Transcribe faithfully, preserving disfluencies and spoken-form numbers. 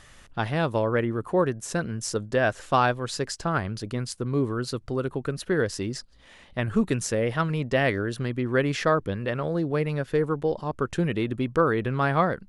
I have already recorded sentence of death five or six times against the movers of political conspiracies, and who can say how many daggers may be ready sharpened and only waiting a favorable opportunity to be buried in my heart?